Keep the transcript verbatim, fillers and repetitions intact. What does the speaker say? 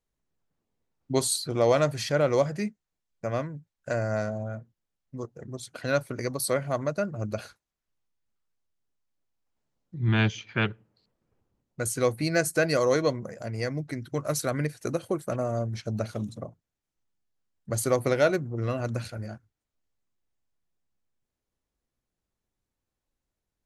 بص، لو انا في الشارع لوحدي، تمام. آه بص، خلينا في الاجابه الصريحه. عامه هتدخن. ماشي حلو. بس لو في ناس تانية قريبه م- يعني هي ممكن تكون اسرع مني في التدخل، فانا مش هتدخل بصراحه. بس لو في الغالب اللي انا هتدخل يعني.